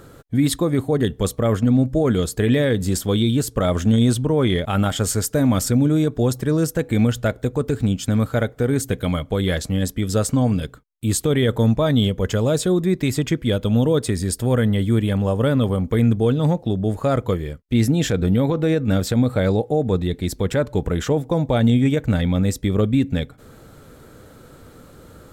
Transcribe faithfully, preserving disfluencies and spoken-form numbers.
Військові ходять по справжньому полю, стріляють зі своєї справжньої зброї, а наша система симулює постріли з такими ж тактико-технічними характеристиками, пояснює співзасновник. Історія компанії почалася у дві тисячі п'ятому році зі створення Юрієм Лавреновим пейнтбольного клубу в Харкові. Пізніше до нього доєднався Михайло Обод, який спочатку прийшов в компанію як найманий співробітник.